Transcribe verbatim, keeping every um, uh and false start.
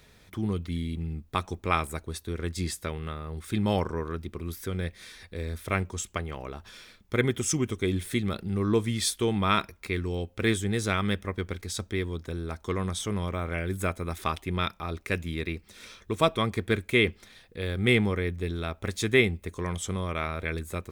di Paco Plaza, questo è il regista, una, un film horror di produzione eh, franco-spagnola. Premetto subito che il film non l'ho visto, ma che l'ho preso in esame proprio perché sapevo della colonna sonora realizzata da Fatima Al-Qadiri. L'ho fatto anche perché, eh, memore della precedente colonna sonora realizzata